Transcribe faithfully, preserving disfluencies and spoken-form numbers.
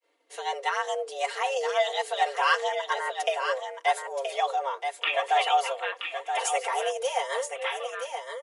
Referendarin, die High-Heel-Referendarin Anathema, F U, wie auch immer. Könnt ihr euch aussuchen. Das ist eine geile Idee, das ist eine geile Idee.